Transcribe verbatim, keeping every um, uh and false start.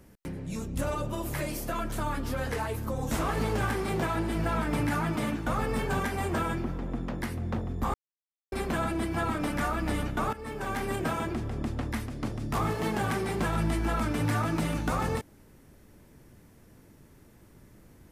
You double-faced entendre, life goes on and on and on and on and on and on and on and on. On and on and on and on and on and on and on. On and on and on and on and on and on.